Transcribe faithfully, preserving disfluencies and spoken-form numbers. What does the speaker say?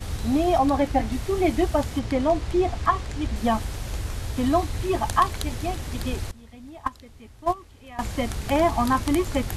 Mais on aurait perdu tous les deux parce que c'est l'Empire assyrien. C'est l'Empire assyrien qui, qui régnait à cette époque et à cette ère. On appelait cette